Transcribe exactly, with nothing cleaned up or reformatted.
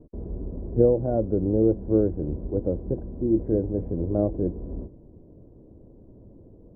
Hill had the newest version, with a six-speed transmission mounted